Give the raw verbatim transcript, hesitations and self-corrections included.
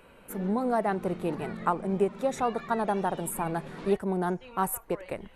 мың адам тіркелген, ал індетке шалдыққан адамдардың саны екі мыңнан асып кеткен.